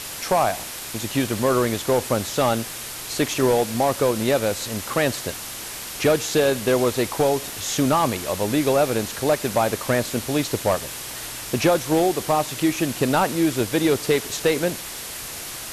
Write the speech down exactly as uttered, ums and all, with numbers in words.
trial. He's accused of murdering his girlfriend's son, six-year-old Marco Nieves, in Cranston. Judge said there was a, quote, tsunami of illegal evidence collected by the Cranston Police Department. The judge ruled the prosecution cannot use a videotaped statement